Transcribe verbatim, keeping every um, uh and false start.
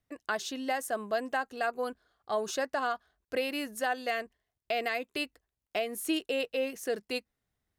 आशिल्ल्या संबंदाक लागून अंशतः प्रेरीत जाल्ल्यान एनआयटीक एनसीएए सर्तीक